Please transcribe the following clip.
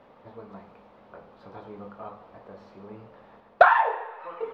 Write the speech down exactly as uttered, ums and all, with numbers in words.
This would like, like sometimes we look up at the ceiling.